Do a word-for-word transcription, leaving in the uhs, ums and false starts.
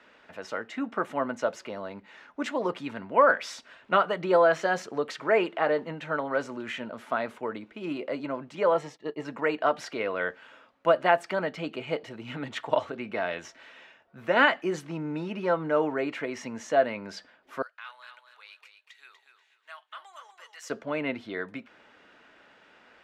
F S R two performance upscaling, which will look even worse. Not that D L S S looks great at an internal resolution of five forty p. You know, D L S S is a great upscaler, but that's going to take a hit to the image quality, guys. That is the medium no ray tracing settings for Alan Wake two. Now, I'm a little bit disappointed here because